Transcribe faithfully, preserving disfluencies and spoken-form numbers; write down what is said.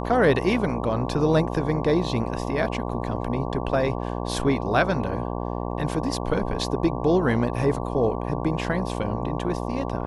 Corrie had even gone to the length of engaging a theatrical company to play Sweet Lavender, and for this purpose the big ballroom at Hever Court had been transformed into a theatre.